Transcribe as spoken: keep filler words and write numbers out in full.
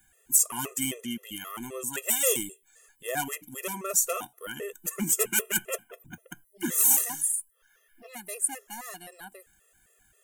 on D and D Beyond and was like, hey, yeah, we we done messed up, right? yeah, that's, yeah, they said that, and other